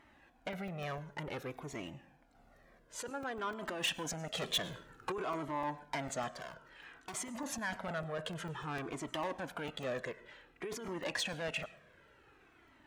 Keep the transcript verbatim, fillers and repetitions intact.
Every meal and every cuisine. Some of my non-negotiables in the kitchen: good olive oil and za'atar. A simple snack when I'm working from home is a dollop of Greek yogurt drizzled with extra virgin